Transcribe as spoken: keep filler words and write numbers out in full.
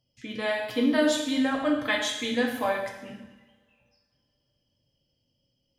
Spiele, Kinderspiele und Brettspiele folgten.